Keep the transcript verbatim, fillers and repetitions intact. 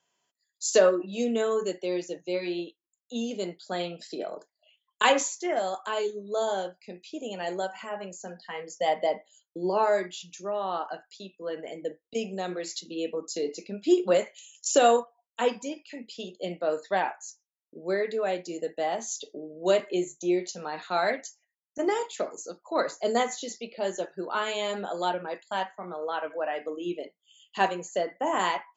So you know that there's a very even playing field. I still, I love competing, and I love having sometimes that that large draw of people and, and the big numbers to be able to, to compete with. So I did compete in both routes. Where do I do the best? What is dear to my heart? The naturals, of course. And that's just because of who I am, a lot of my platform, a lot of what I believe in. Having said that,